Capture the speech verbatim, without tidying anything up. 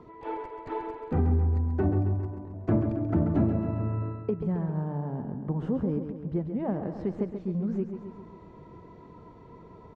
Eh bien, bonjour et bienvenue à ceux et celles qui nous écoutent.